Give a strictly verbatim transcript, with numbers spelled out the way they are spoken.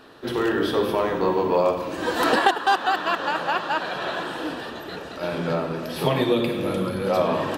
Twitter, you're so funny, blah, blah, blah. and, um, so, funny looking, by the way. That's uh,